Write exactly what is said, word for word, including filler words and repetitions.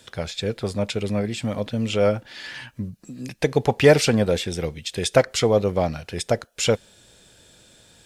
podcaście, to znaczy rozmawialiśmy o tym, że tego po pierwsze nie da się zrobić. To jest tak przeładowane, to jest tak prze...